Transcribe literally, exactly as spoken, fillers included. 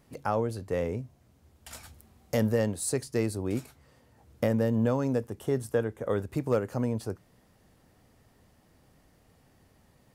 hours a day, and then six days a week, and then knowing that the kids that are, or the people that are coming into the